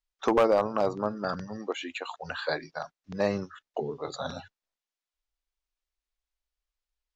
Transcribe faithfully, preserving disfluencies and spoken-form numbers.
تو باید الان از من ممنون باشی که خونه خریدم، نه این غر بزنی.